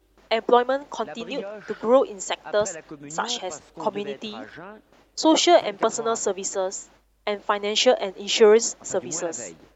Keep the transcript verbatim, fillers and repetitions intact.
employment continued to grow in sectors such as community, social and personal services, and financial and insurance services.